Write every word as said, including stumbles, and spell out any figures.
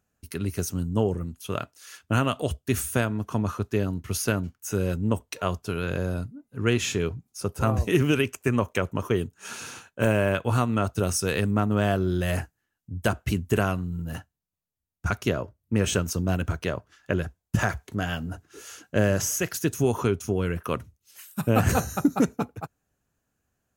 lika som enormt sådär. Men han har åttiofem komma sjuttioen procent knockout eh, ratio, så att han wow. är en riktig knockout-maskin. Eh, och han möter alltså Emanuele Dapidran Pacquiao, mer känd som Manny Pacquiao, eller Pac-Man. Eh, sextiotvå sju två i rekord.